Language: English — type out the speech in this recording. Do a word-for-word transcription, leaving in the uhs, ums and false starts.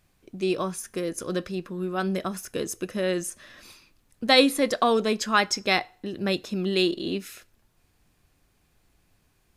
the Oscars or the people who run the Oscars, because they said, oh, they tried to get make him leave.